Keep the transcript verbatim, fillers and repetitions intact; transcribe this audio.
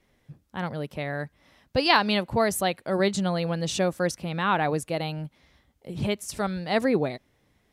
I don't really care. But yeah, I mean, of course, like originally when the show first came out, I was getting hits from everywhere.